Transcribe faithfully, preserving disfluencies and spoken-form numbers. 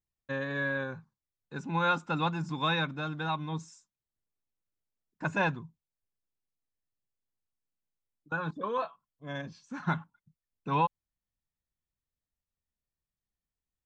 آه... اسمه ايه يا اسطى الواد الصغير ده اللي بيلعب نص؟ كاسادو. ده مش هو؟ ماشي صح. طب هو